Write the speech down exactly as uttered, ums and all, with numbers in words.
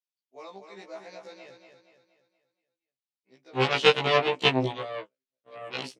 ولا ممكن يبقى حاجة تانية؟ انت وانا شايف ان هو ممكن يبقى